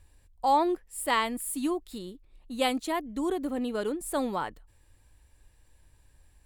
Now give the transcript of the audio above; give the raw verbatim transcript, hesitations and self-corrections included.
आँग San Suu की यांच्यात दूरध्वनीवरून संवाद